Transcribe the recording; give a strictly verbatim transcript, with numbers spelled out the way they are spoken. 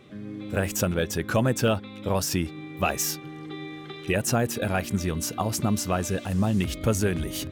Rechtsanwälte Kommeter, Rossi, Weiß. Derzeit erreichen Sie uns ausnahmsweise einmal nicht persönlich.